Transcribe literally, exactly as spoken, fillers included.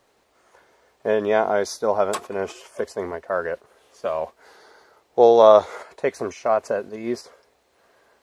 And yeah, I still haven't finished fixing my target. So we'll uh, take some shots at these